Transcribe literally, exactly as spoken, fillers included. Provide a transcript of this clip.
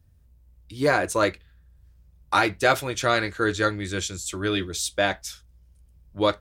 yeah, it's like, I definitely try and encourage young musicians to really respect what